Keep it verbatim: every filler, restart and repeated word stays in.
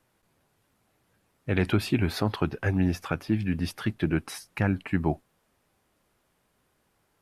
Elle est aussi le centre administratif du district de Tskhaltubo.